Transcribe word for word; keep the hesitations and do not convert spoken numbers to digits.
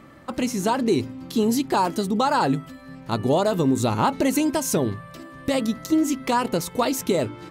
a precisar de quinze cartas do baralho. Agora vamos à apresentação. Pegue quinze cartas quaisquer,